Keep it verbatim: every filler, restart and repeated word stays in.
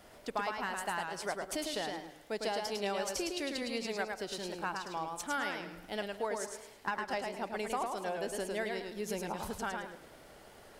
To bypass that is repetition, which, as you know, as teachers, you're using repetition in the classroom all the time. And of course, advertising companies also know this, and they're using it all the time.